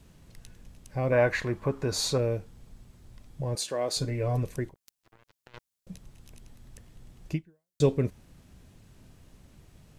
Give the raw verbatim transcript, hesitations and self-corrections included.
how to actually put this uh, monstrosity on the frequency. Keep your eyes open.